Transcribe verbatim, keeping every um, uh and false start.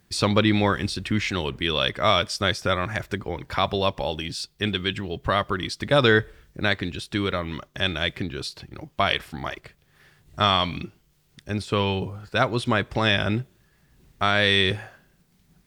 Somebody more institutional would be like, oh, it's nice that I don't have to go and cobble up all these individual properties together, and I can just do it on, and I can just, you know, buy it from Mike. Um, and so that was my plan. I